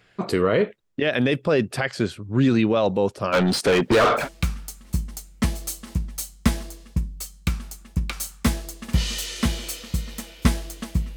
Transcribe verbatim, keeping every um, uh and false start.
to, right? Yeah, and they played Texas really well both times. They yep.